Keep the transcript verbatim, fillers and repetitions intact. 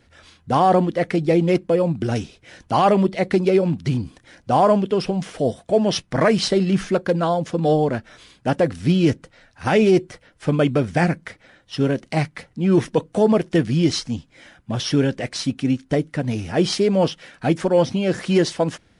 Daarom moet ek en jy net by hom bly. Daarom moet ek en jy hom dien. Daarom moet ons hom volg. Kom ons prys sy lieflike naam vanmôre, dat ek weet, hy het vir my bewerk, sodat ek nie hoef bekommerd te wees nie, maar sodat ek sekuriteit kan hê. Hy sê mos, hy het vir ons nie 'n gees van